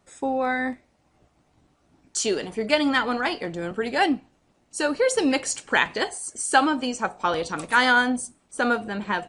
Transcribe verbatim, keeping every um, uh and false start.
four, two. And if you're getting that one right, you're doing pretty good. So here's a mixed practice. Some of these have polyatomic ions, some of them have